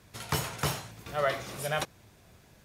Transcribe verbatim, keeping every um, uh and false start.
All right, we're gonna have